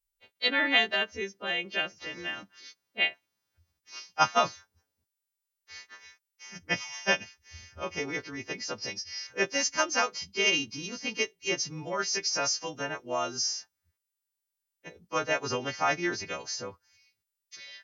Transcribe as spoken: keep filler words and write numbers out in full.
In her head, that's who's playing Justin now. Okay. Um, man. Okay, we have to rethink some things. If this comes out today, do you think it, it's more successful than it was? But that was only five years ago, so...